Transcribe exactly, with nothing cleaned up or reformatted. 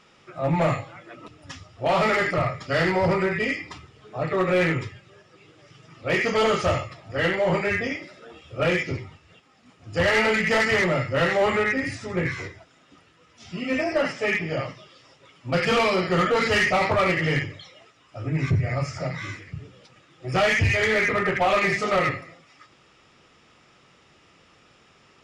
అమ్మ Vahanamitra Jaganmohan Reddy, auto driver, Rythu Bharosa Jaganmohan Reddy రైతు, జగన్ విద్యార్థి ఉన్నారు జగన్మోహన్ రెడ్డి స్టూడెంట్. ఈ విధంగా స్ట్రైట్ గా మధ్యలో రెండో చేయి తాపడానికి లేదు. అవినీతికి ఆస్కారం లేదు. నిజాయితీ కలిగినటువంటి పాలన ఇస్తున్నాడు.